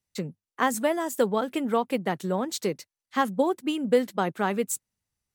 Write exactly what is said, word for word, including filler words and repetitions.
as well as the Vulcan rocket that launched it, have both been built by private